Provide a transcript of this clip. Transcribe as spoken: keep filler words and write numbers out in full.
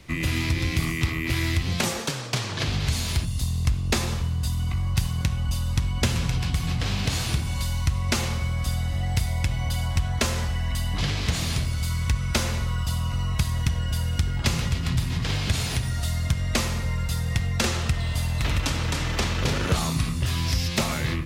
Rammstein.